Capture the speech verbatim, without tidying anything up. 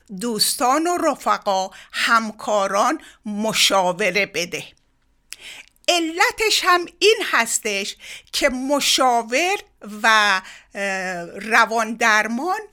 دوستان و رفقا، همکاران مشاوره بده. علتش هم این هستش که مشاور و روان درمان